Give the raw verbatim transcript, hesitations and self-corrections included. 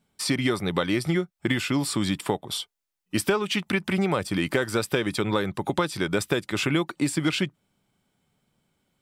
с серьезной болезнью решил сузить фокус. И стал учить предпринимателей, как заставить онлайн-покупателя достать кошелек и совершить